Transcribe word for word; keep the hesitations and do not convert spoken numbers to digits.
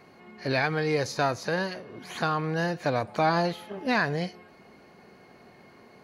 العملية السادسة ثامنة ثلاثة عشر يعني